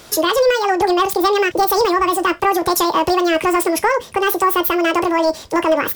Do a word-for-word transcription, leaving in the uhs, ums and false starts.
Građanima, jel u drugim evropskim zemljama djeca imaju obavezu da prođu tečaj plivanja kroz osnovnu školu, kod nas je to sad samo na dobroj volji lokalne vlasti.